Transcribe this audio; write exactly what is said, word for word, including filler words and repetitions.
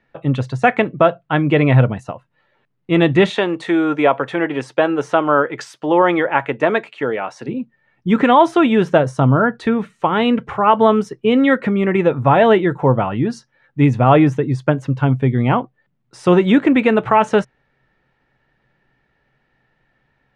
in just a second, but I'm getting ahead of myself. In addition to the opportunity to spend the summer exploring your academic curiosity, you can also use that summer to find problems in your community that violate your core values, these values that you spent some time figuring out, so that you can begin the process